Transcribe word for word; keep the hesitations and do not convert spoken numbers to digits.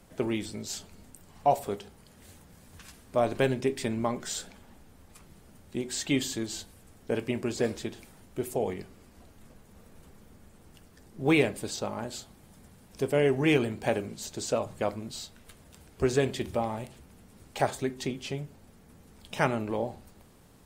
the reasons offered by the Benedictine monks, the excuses that have been presented before you. We emphasise the very real impediments to self-governance presented by Catholic teaching, canon law,